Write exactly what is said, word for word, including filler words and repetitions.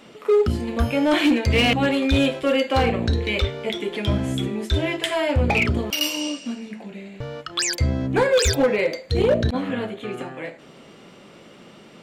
空気に負けないので、代わりにストレートアイロンでやっていきます。でもストレートアイロンだと多分、何これ何これえマフラーできるじゃんこれ。